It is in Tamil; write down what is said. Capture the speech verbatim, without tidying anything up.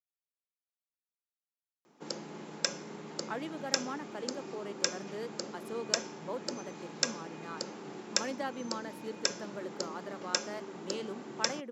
அழிவுகரமான கலிங்க போரை தொடர்ந்து அசோகர் பௌத்த மதத்திற்கு மாறினார். மனிதாபிமான சீர்திருத்தங்களுக்கு ஆதரவாக மேலும் படையெடுப்பு